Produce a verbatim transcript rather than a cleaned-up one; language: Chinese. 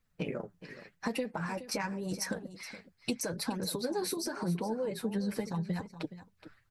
内容，它就会把它加密成一整串的数字，这个数字很多位数，就是非常非常多。